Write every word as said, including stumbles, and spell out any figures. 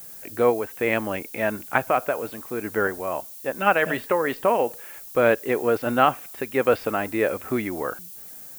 go with family, and I thought that was included very well. Not every story is told, but it was enough to give us an idea of who you were.